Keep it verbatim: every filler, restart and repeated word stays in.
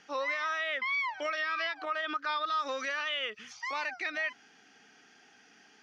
हो गया है पुलियां दे कोले मुकाबला हो गया है पर कहंदे